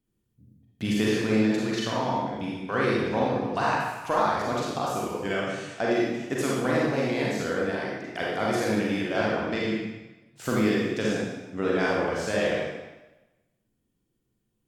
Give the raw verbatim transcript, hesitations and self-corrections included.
be physically and mentally strong, and be brave, and vulnerable, laugh, cry as much as possible, you know? I mean, it's a rambling answer, and I, I obviously I'm going to need a better one. Maybe for me it doesn't really matter what I say.